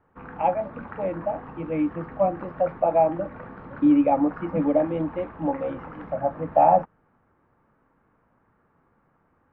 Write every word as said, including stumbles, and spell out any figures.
Hagas tu cuenta y revises cuánto estás pagando y digamos que seguramente, como me dices, estás apretada.